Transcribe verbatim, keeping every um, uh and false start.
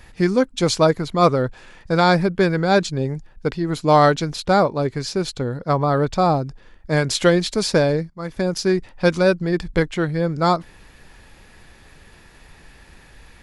He looked just like his mother, and I had been imagining that he was large and stout like his sister, Elmira Todd, and, strange to say, my fancy had led me to picture him not